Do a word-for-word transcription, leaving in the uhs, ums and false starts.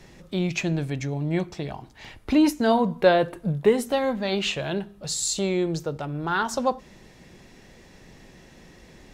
each individual nucleon. Please note that this derivation assumes that the mass of a